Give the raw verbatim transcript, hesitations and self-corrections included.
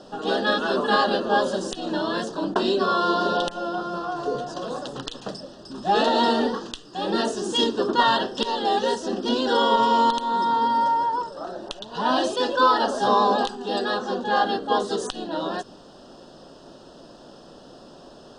Que no encontrar reposo si no es contigo. Ven, te necesito para que le dé sentido a este corazón que no encuentra reposo si no es